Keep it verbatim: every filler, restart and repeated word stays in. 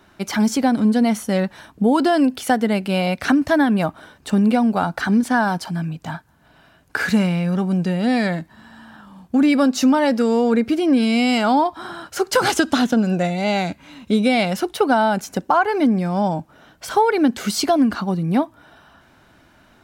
장시간 운전했을 모든 기사들에게 감탄하며 존경과 감사 전합니다. 그래, 여러분들. 우리 이번 주말에도 우리 피디님, 어? 속초 가셨다 하셨는데, 이게 속초가 진짜 빠르면요, 서울이면 두 시간은 가거든요?